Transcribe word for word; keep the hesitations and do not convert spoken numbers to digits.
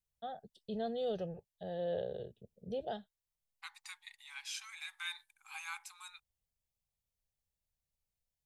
Ha, inanıyorum. Ee, değil mi? Tabii tabii. Ya şöyle ben hayatımın